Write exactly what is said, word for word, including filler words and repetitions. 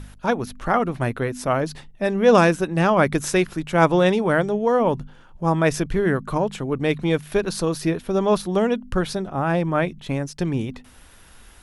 I was proud of my great size and realized that now I could safely travel anywhere in the world, while my superior culture would make me a fit associate for the most learned person I might chance to meet.